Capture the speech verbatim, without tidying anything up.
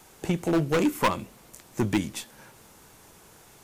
people away from the beach.